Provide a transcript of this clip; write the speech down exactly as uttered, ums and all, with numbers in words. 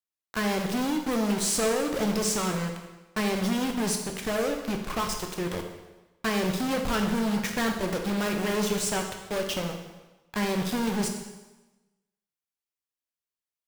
I am he whom you sold and dishonored. I am he whose betrothed you prostituted. I am he upon whom you trampled that you might raise yourself to fortune. I am he whose